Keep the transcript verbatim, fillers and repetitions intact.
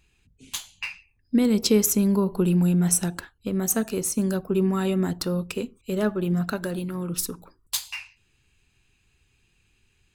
Mmere ki esinga okulimwa e Masaka? E Masaka esinga kulimwayo matooke era buli maka galina olusuku.